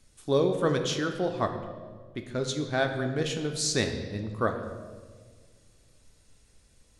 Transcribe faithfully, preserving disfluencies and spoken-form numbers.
Flow from a cheerful heart, because you have remission of sin in Christ.